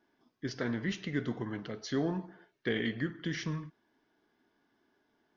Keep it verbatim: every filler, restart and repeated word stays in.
ist eine wichtige Dokumentation der ägyptischen